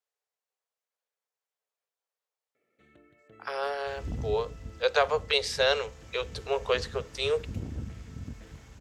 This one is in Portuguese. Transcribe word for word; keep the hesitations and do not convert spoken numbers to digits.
Ah, boa. Eu estava pensando, eu, uma coisa que eu tenho